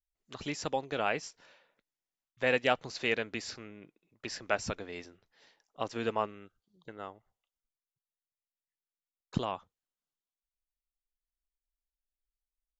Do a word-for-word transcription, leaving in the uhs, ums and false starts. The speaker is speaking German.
nach Lissabon gereist, wäre die Atmosphäre ein bisschen, bisschen besser gewesen. Als würde man, genau, klar.